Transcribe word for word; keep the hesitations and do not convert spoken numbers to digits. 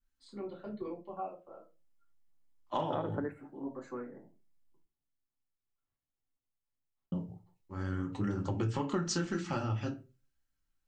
بس لو دخلت اوروبا هعرف هعرف اه. الف في اوروبا شويه يعني. وكل ده، طب بتفكر تسافر في حد؟